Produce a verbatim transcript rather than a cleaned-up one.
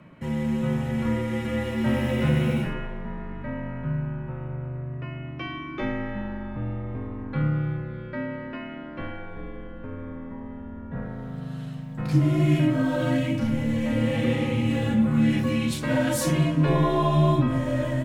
Day by day, and with each passing moment.